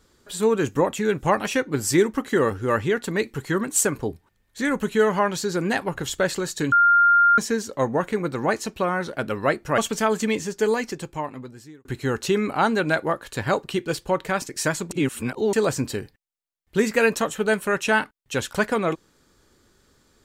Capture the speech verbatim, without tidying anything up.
This episode is brought to you in partnership with Zero Procure, who are here to make procurement simple. Zero Procure harnesses a network of specialists to ensure businesses are working with the right suppliers at the right price. Hospitality Meats is delighted to partner with the Zero Procure team and their network to help keep this podcast accessible to listen to. Please get in touch with them for a chat. Just click on their